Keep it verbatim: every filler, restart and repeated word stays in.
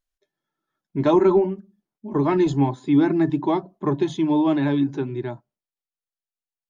Gaur egun, organismo zibernetikoak protesi moduan erabiltzen dira.